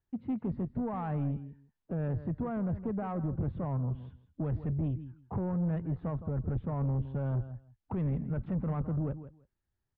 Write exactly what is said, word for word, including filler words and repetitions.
che se tu hai, eh, se tu hai una scheda audio Presonus U S B con il software Presonus, eh, quindi la centonovantadue